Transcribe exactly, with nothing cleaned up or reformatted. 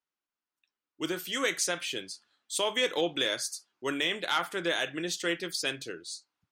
With a few exceptions, Soviet oblasts were named after their administrative centers.